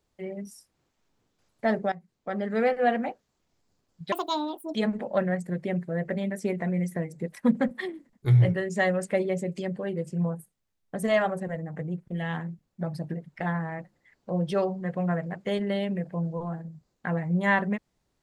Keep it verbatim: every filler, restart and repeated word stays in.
Es tal cual. Cuando el bebé duerme, yo tiempo o nuestro tiempo, dependiendo si él también está despierto. Ujú. Entonces sabemos que ahí es el tiempo y decimos, o sea, vamos a ver una película, vamos a platicar, o yo me pongo a ver la tele, me pongo a, a bañarme.